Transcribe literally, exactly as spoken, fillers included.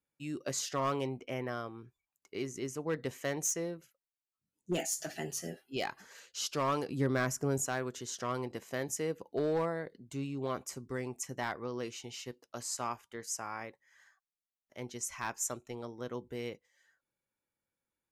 you a strong and and um is is the word defensive? Yes, defensive. Yeah, strong, your masculine side, which is strong and defensive, or do you want to bring to that relationship a softer side and just have something a little bit